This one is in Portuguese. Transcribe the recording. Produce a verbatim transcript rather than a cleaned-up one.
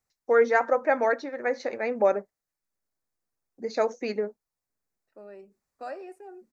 forjar a própria morte e ele vai, vai embora. Deixar o filho. Foi. Foi isso.